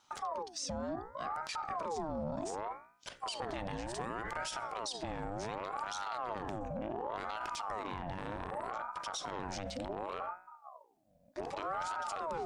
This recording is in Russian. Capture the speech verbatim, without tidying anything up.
Все, я проснулась. Смотри, даже в принципе, уже не просто служитель.